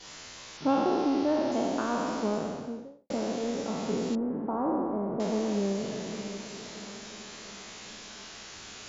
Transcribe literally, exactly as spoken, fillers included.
Prosecutors had asked for a conviction of between five and seven years.